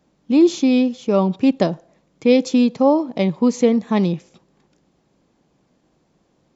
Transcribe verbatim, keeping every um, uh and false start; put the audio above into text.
Lee Shih Shiong Peter Tay Chee Toh and Hussein Haniff